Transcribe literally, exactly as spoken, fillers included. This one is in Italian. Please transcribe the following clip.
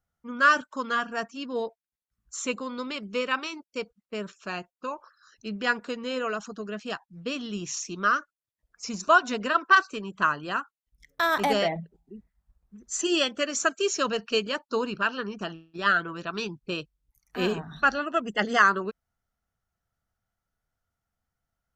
un arco narrativo secondo me veramente perfetto, il bianco e nero, la fotografia bellissima, si svolge gran parte in Italia Ah, ed eh è, beh. sì, è interessantissimo perché gli attori parlano italiano veramente, e Ah. parlano proprio italiano,